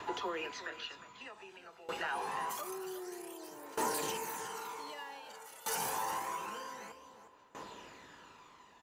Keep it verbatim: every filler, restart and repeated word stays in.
Laboratory inspection. You're beaming aboard now. Yikes.